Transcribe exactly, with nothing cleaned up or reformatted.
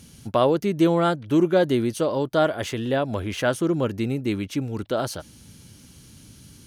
चंपावती देवळांत दुर्गा देवीचो अवतार आशिल्ल्या महिशासुरमर्दिनी देवीची मूर्त आसा.